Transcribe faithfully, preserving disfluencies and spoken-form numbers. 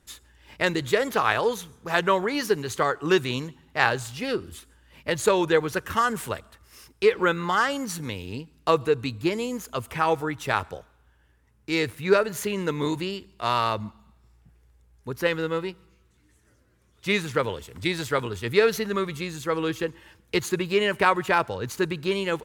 And the Gentiles had no reason to start living as Jews. And so there was a conflict. It reminds me of the beginnings of Calvary Chapel. If you haven't seen the movie, um, what's the name of the movie? Jesus Revolution. Jesus Revolution. If you haven't seen the movie Jesus Revolution, it's the beginning of Calvary Chapel. It's the beginning of